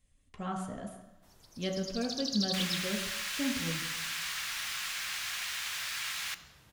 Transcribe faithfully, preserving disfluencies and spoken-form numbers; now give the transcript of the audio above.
process, yet the perfect message just simply